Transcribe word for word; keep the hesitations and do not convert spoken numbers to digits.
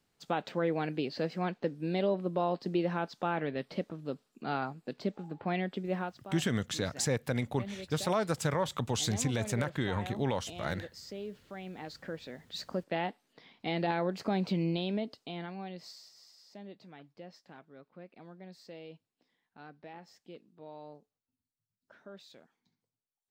spot to where you want to be. So if you want the middle of the ball to be the hot spot or the tip of the uh, the tip of the pointer to be the hot spot. Kysymyksiä. Se, että niin kun, jos sä laitat sen roskapussin silleen, että se näkyy johonkin ulospäin. Save frame as cursor. Just click that. And uh, we're just going to name it. And I'm going to send it to my desktop real quick. And we're going to say uh, basketball cursor.